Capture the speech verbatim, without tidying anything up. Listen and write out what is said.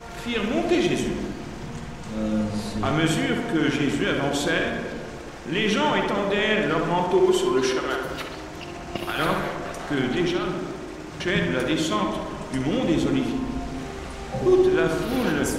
firent monter Jésus. À mesure que Jésus avançait, les gens étendaient leurs manteaux sur le chemin, alors que déjà de la descente du mont des Oliviers. Toute la foule